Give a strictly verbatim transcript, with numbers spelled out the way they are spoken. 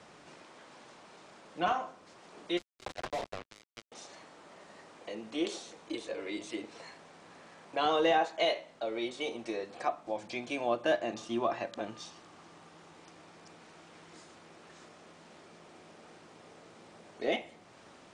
Now, this and this is a raisin. Now let us add a raisin into a cup of drinking water and see what happens. Okay?